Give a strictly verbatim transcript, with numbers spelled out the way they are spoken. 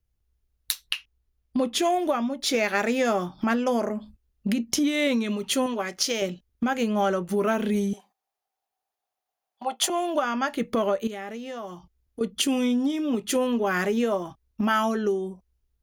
Muchungwa mochiek ariyo maloro gitieng' e muchungwa achiel ma ging'olo bur ariyo. Muchungwa ma kipoko iye ariyo ochung' i nyim muchungwa ariyo ma olu.